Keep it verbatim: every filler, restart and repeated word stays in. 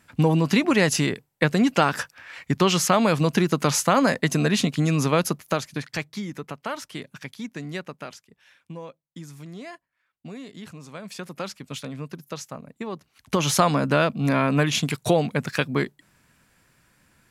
Но внутри Бурятии это не так. И то же самое внутри Татарстана эти наличники не называются татарские. То есть какие-то татарские, а какие-то не татарские. Но извне мы их называем все татарские, потому что они внутри Татарстана. И вот то же самое, да, наличники ком — это как бы